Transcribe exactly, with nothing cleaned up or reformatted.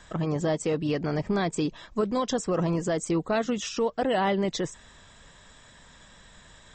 Організації Об'єднаних Націй. Водночас в організації кажуть, що реальне число